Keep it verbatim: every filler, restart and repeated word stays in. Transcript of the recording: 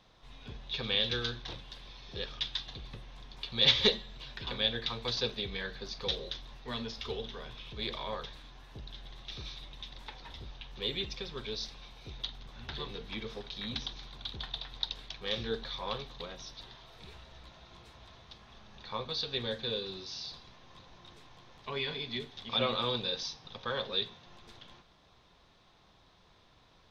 Commander, yeah, Command, Commander Conquest of the Americas gold. We're on this gold rush. We are. Maybe it's because we're just getting the beautiful keys. Commander Conquest. Conquest of the Americas. Oh yeah, you do. You I don't own this, apparently.